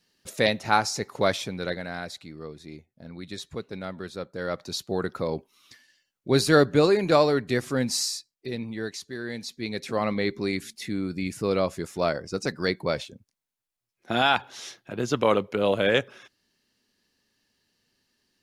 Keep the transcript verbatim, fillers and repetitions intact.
Fantastic question that I'm going to ask you, Rosie. And we just put the numbers up there, up to Sportico. Was there a billion dollar difference in your experience being a Toronto Maple Leaf to the Philadelphia Flyers? That's a great question. Ah, that is about a bill, hey?